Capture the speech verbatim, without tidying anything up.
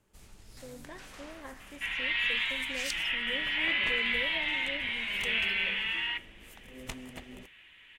Son parcours artistique se complète sous l'égide de Lorenzo Di Piero.